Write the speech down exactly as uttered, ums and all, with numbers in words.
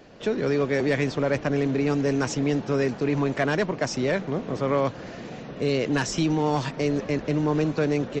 Yo digo que Viajes Insulares está en el embrión del nacimiento del turismo en Canarias, porque así es, ¿no? Nosotros eh, nacimos en, en, en un momento en el que